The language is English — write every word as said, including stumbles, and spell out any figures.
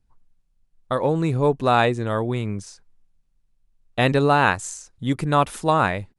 Our only hope lies in our wings. And alas, you cannot fly.